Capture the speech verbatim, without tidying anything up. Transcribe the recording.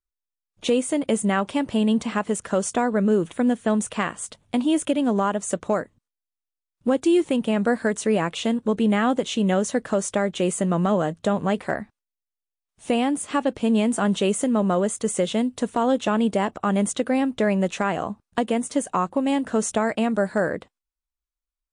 Jason is now campaigning to have his co-star removed from the film's cast, and he is getting a lot of support. What do you think Amber Heard's reaction will be now that she knows her co-star Jason Momoa don't like her? Fans have opinions on Jason Momoa's decision to follow Johnny Depp on Instagram during the trial against his Aquaman co-star Amber Heard.